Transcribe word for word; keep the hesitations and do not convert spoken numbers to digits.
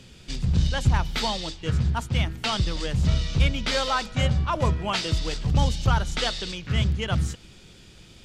Let's have fun with this, I stand thunderous. Any girl I get, I work wonders with. Most try to step to me, then get upset.